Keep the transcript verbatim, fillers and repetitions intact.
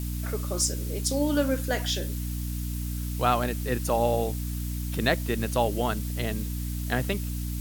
microcosm. It's all a reflection. Wow, and it, it's all connected and it's all one. And and I think